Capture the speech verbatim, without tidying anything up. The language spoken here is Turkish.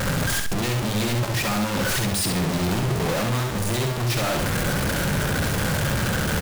ve Y kuşağını temsil ediyor ama Z kuşağı